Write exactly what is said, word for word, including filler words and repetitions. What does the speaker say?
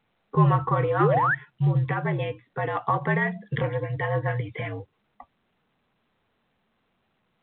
Com a coreògraf, muntà ballets per a òperes representades al Liceu.